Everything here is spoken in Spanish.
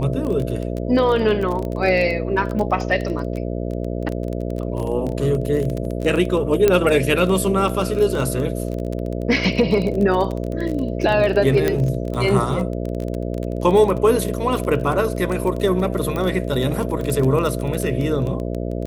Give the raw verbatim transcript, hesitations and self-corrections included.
¿Tomate o de qué? No, no, no. Eh, una como pasta de tomate. Oh, ok, ok. Qué rico. Oye, las berenjenas no son nada fáciles de hacer. No, la verdad tienen. Ajá. ¿Cómo me puedes decir cómo las preparas? Qué mejor que una persona vegetariana, porque seguro las come seguido, ¿no?